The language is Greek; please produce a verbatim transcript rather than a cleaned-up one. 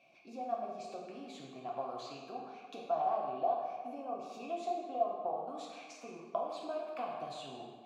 για να μεγιστοποιήσουν την απόδοσή του και παράλληλα δίνουν χίλιους επιπλέον πόντους στην All Smart κάρτα σου.